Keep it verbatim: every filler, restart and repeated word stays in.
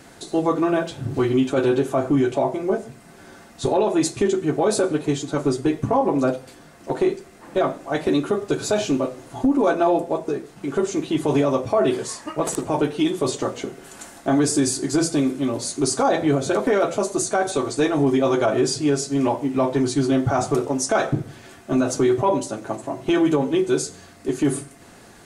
over GNONet, where you need to identify who you're talking with. So all of these peer-to-peer voice applications have this big problem that, okay, yeah, I can encrypt the session, but who do I know what the encryption key for the other party is? What's the public key infrastructure? And with this existing, you know, with Skype, you say, okay, I trust the Skype service. They know who the other guy is. He has, you know, logged in his username and password on Skype. And that's where your problems then come from. Here we don't need this. If you've